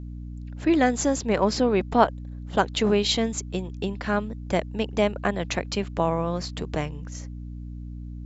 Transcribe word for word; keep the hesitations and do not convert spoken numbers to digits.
freelancers may also report fluctuations in income that make them unattractive borrowers to banks